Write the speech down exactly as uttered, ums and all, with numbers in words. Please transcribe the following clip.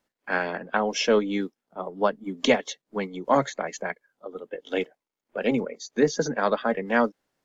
and I'll show you uh, what you get when you oxidize that a little bit later. But anyways, this is an aldehyde, and now